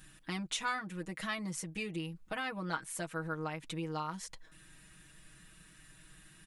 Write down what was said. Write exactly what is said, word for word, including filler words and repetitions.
I am charmed with the kindness of beauty, but I will not suffer her life to be lost.